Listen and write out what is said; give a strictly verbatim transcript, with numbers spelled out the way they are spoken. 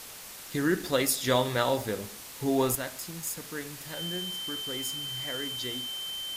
He replaced John Melville, who was acting superintendent, replacing Harry J.